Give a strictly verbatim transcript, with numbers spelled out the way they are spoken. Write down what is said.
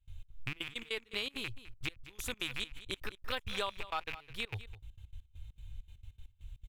मिगी मेद नहीं जे तुस मिगी इक घटिया उत्पाद देगे ओ।